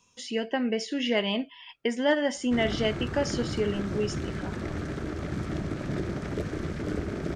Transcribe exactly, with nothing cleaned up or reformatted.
solució també suggerent és la de cinegètica sociolingüística.